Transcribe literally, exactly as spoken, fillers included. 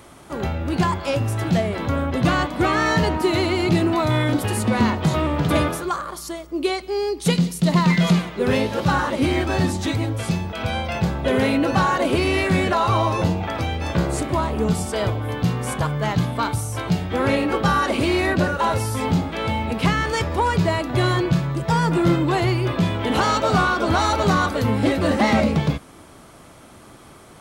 We got eggs to lay, we got ground to dig and worms to scratch. Takes a lot of sitting getting chicks to hatch. There ain't nobody here but us chickens. There ain't nobody here at all. So quiet yourself, stop that fuss. There ain't nobody here but us. And kindly point that gun the other way and hobble, hobble, hobble off and hit the hay.